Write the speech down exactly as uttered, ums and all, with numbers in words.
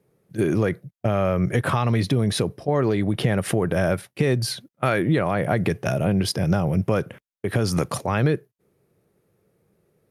like um, economy is doing so poorly, we can't afford to have kids. Uh, you know, I, I get that. I understand that one. But because of the climate,